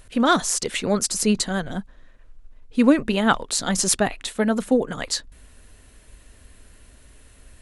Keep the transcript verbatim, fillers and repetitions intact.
He must, if she wants to see Turner. He won't be out, I suspect, for another fortnight.